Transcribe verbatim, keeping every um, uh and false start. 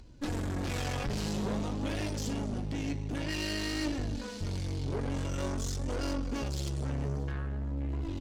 Wanna bring some deep in. We're lost, my best friend.